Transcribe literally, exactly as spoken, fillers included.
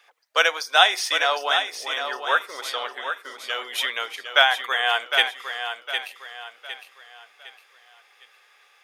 But it was nice, you but know, when, nice, when you know, you're working with someone who, who knows you, knows your background, can, can, can